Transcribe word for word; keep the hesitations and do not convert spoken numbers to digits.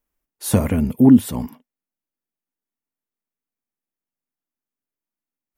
Sören Olsson.